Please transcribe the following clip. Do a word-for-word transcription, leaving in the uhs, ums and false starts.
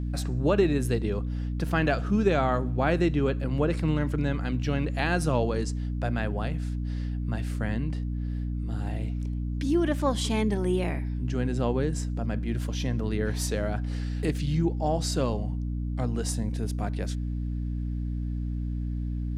asked what it is they do. To find out who they are, why they do it, and what it can learn from them, I'm joined, as always, by my wife, my friend, my... beautiful chandelier. I'm joined, as always, by my beautiful chandelier, Sarah. If you also are listening to this podcast,